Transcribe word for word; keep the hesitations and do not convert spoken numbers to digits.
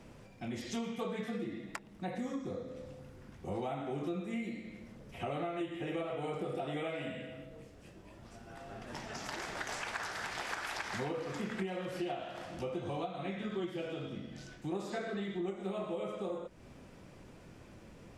निश्चय उत्तर देते ना कि उत्तर भगवान कहते खेलना नहीं खेलवार बयस चलीगला मोर प्रतिक्रिया रसिया मत भगवान अनेक दिन कही सारी पुरस्कार को नहीं पुलकित हमार बयस तो